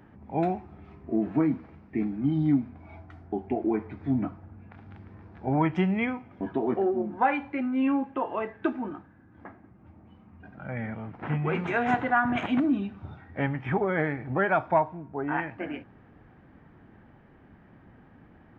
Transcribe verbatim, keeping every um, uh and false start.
O o vai te niu o to o e tupuna. O e te niu? O to o e tupuna. O vai te niu to o e tupuna. E o te niu. O e te o hea te rā me e niu. E mi te o e vai rā papu po i e.